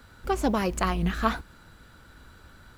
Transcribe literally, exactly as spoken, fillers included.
ก็สบายใจนะคะ